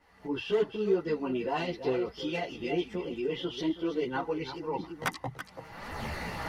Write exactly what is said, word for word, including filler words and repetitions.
Cursó estudios de Humanidades, Teología y Derecho en diversos centros de Nápoles y Roma.